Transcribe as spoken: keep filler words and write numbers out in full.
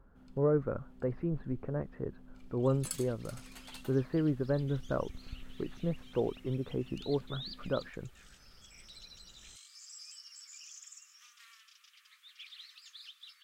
Moreover, they seem to be connected, the one to the other, with a series of endless belts, which Smith thought indicated automatic production.